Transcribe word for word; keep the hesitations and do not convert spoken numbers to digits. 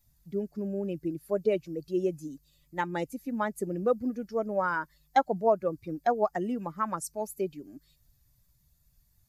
dunkunu ne mpenifo da adwumadie yedi na Maitifi Mantem ne mabunu dodo no a ekobɔ dɔmpem ewo Aliyu Mahama Sports Stadium